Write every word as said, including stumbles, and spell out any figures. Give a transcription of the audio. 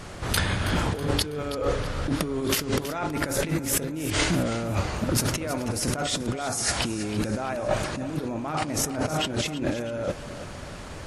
Od uporabnika spletnih strani uh, zahtevamo, da se takšen oglas, ki ga dajo, nemudoma makne, se na takšen način uh,